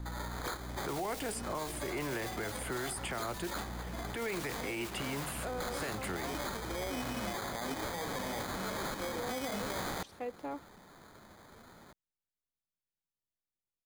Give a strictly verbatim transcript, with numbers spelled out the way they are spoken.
The waters of the inlet were first charted during the eighteenth century. Später